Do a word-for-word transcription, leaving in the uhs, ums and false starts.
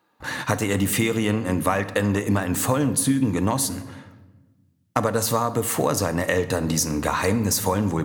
hatte er die Ferien in Waldende immer in vollen Zügen genossen. Aber das war bevor seine Eltern diesen geheimnisvollen, wohl